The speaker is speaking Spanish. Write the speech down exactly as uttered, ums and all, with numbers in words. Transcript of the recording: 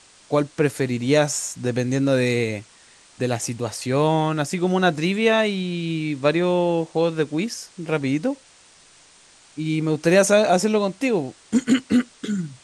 ¿cuál preferirías dependiendo de, de la situación? Así como una trivia y varios juegos de quiz, rapidito. Y me gustaría sa- hacerlo contigo.